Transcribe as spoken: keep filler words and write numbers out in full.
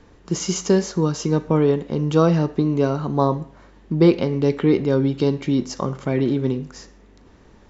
the sisters who are Singaporean enjoy helping their mum bake and decorate their weekend treats on Friday evenings